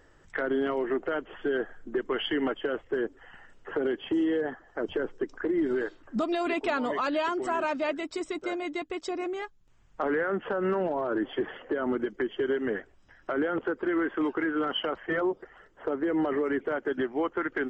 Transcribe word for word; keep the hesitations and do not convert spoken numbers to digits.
care ne-au ajutat să depășim această sărăcie, această criză. Domnule Urecheanu, Alianța ar avea de ce se teme de P C R M? Alianța nu are ce se teamă de P C R M. Alianța trebuie să lucreze în așa fel să avem majoritatea de voturi pentru